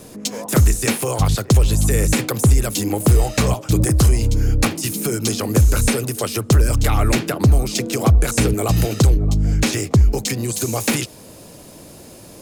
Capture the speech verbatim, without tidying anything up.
Faire des efforts, à chaque fois j'essaie, c'est comme si la vie m'en veut encore. Tout détruit, un petit feu mais j'emmerde personne. Des fois je pleure car à l'enterrement je sais qu'il y aura personne à l'abandon. J'ai aucune news de ma fille.